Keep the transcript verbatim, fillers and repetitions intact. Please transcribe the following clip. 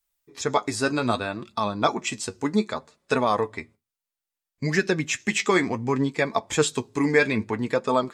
třeba i ze dne na den, ale naučit se podnikat trvá roky. Můžete být špičkovým odborníkem a přesto průměrným podnikatelem,